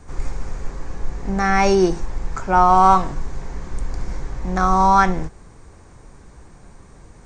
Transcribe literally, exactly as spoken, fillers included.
ในคลองนอน